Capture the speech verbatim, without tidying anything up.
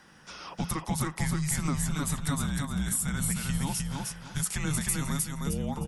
Otra cosa que dicen las Biblias acerca de, de ser elegidos es que la elección es por